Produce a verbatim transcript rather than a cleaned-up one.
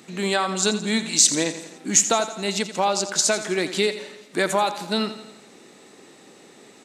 Dünyamızın büyük ismi Üstad Necip Fazıl Kısakürek'i vefatının